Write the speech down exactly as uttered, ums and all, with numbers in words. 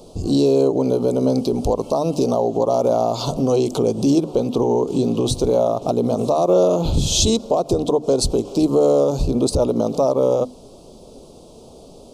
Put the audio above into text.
E un eveniment important, inaugurarea noii clădiri pentru industria alimentară și poate într-o perspectivă industria alimentară